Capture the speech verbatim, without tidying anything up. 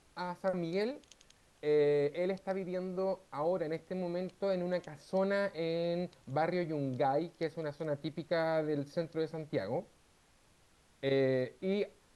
a San Miguel. Eh, él está viviendo ahora, en este momento, en una casona en Barrio Yungay, que es una zona típica del centro de Santiago. Eh, y